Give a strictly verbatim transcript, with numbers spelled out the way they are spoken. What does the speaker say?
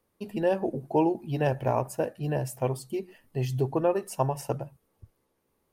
Nemít jiného úkolu, jiné práce, jiné starosti, než zdokonalit sama sebe.